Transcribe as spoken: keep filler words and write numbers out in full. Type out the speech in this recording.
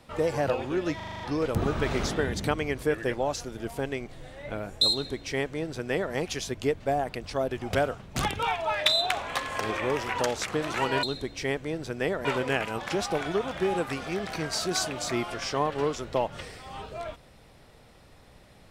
They had a really good Olympic experience. Coming in fifth, they lost to the defending uh, Olympic champions, and they are anxious to get back and try to do better. As Rosenthal spins one in, Olympic champions, and they are in the net. Now, just a little bit of the inconsistency for Sean Rosenthal.